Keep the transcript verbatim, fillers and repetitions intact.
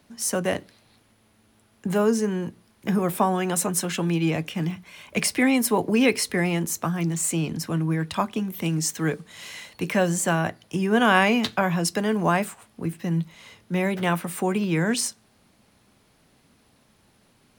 so that those in who are following us on social media can experience what we experience behind the scenes when we're talking things through. Because uh, you and I are husband and wife. We've been married now for forty years.